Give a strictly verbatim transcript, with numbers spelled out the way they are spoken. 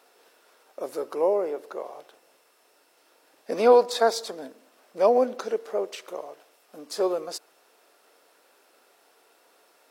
of the glory of God. In the Old Testament, no one could approach God until the Messiah.